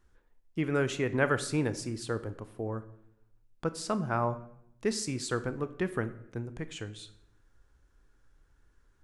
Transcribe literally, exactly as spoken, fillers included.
even though she had never seen a sea serpent before. But somehow, this sea serpent looked different than the pictures.